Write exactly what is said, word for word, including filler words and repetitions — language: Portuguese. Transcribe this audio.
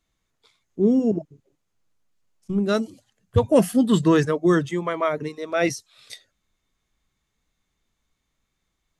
O, se não me engano, que eu confundo os dois, né? O gordinho e o mais magrinho, né? Mas